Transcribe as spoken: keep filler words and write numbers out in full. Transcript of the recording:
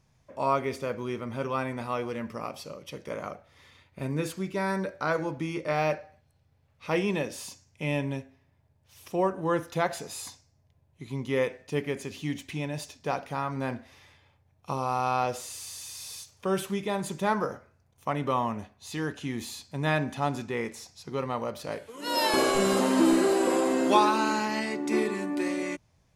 August, I believe. I'm headlining the Hollywood Improv, so check that out. And this weekend, I will be at Hyenas in Fort Worth, Texas. You can get tickets at huge pianist dot com. And then uh, first weekend, September, Funny Bone, Syracuse, and then tons of dates. So go to my website. Why didn't they?